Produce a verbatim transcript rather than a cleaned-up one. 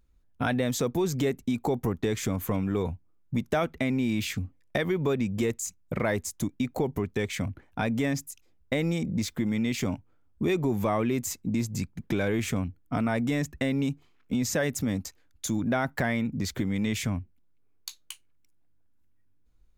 and dem suppose get equal protection from law without any issue. Everybody gets right to equal protection against any discrimination wey go violate dis declaration and against any incitement to dat kind discrimination.